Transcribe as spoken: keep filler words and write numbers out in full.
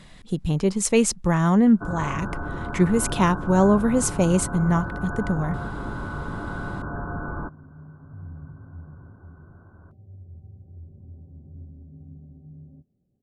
He painted his face brown and black, drew his cap well over his face, and knocked at the door.